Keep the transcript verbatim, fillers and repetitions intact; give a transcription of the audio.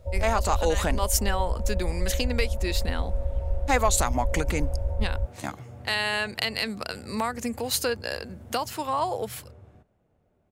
Hij had daar ogen in. Wat snel te doen. Misschien een beetje te snel. Hij was daar makkelijk in. Ja. ja. Um, en, en marketingkosten, dat vooral? Of...